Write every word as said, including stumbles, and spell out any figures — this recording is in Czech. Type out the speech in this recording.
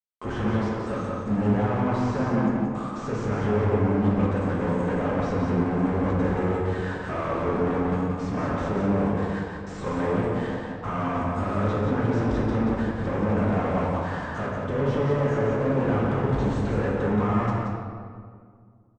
Nedávno jsem se snažil komunikovat nebo nedávno jsem si komunikoval tedy smartphone Sony a řeknu, že jsem si tím velmi nadával. To, že je velmi na toho přístroje, to má